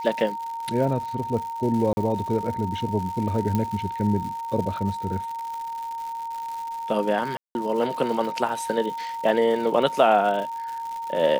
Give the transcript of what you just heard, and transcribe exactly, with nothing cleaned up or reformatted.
لا كام؟ يعني هتصرف لك كله على بعضه كده، باكلك بشربك بكل حاجه هناك مش هتكمل اربع خمس تلاف. طب يا عم حلو والله، ممكن نبقى نطلعها السنة دي، يعني نبقى نطلع آه،